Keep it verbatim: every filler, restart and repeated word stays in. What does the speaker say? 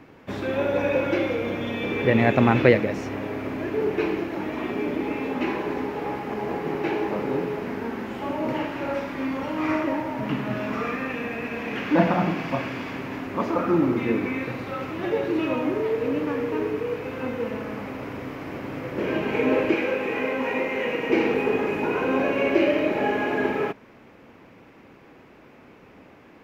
Dan ini temanku ya guys. Kok satu gitu?